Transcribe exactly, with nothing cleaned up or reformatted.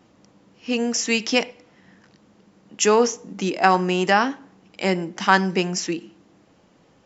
Heng Swee Keat Jose D'Almeida and Tan Beng Swee